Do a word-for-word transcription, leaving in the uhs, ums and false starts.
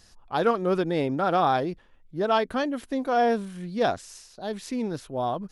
I don't know the name, not I, yet I kind of think I've, yes, I've seen the swab.